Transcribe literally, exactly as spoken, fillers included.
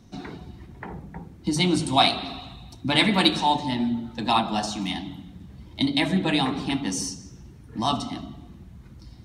His name was Dwight, but everybody called him the God bless you man. And everybody on campus loved him.